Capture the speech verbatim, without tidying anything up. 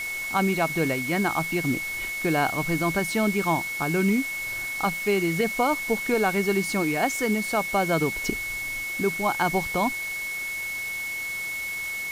Amir Abdollahian a affirmé que la représentation d'Iran à l'ONU a fait des efforts pour que la résolution U S ne soit pas adoptée. Le point important